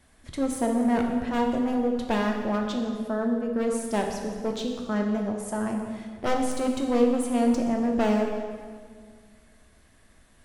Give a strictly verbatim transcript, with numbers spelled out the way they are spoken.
to a sudden mountain path, and they looked back, watching the firm, vigorous steps with which he climbed the hillside. Ben stood to wave his hand to Emma Bayard.